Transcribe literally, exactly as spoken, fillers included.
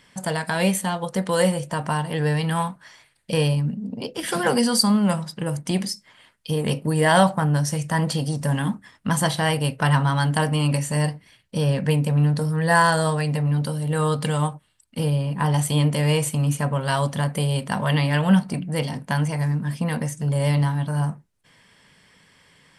hasta la cabeza, vos te podés destapar, el bebé no. Eh, y yo creo que esos son los, los tips eh, de cuidados cuando se es tan chiquito, ¿no? Más allá de que para amamantar tiene que ser eh, veinte minutos de un lado, veinte minutos del otro, eh, a la siguiente vez se inicia por la otra teta, bueno, y algunos tips de lactancia que me imagino que se le deben haber dado.